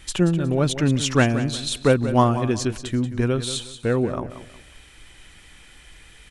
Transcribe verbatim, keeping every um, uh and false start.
Eastern and western strands spread wide as if to bid us farewell.